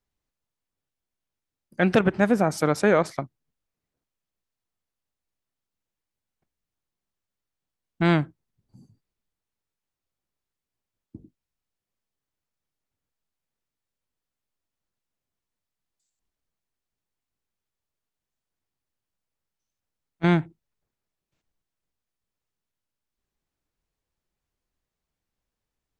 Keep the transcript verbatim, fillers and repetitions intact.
انتر بتنافس على الثلاثيه اصلا. امم. امم.